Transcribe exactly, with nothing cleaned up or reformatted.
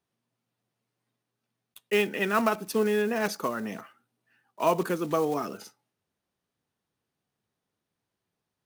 And and I'm about to tune in to NASCAR now. All because of Bubba Wallace.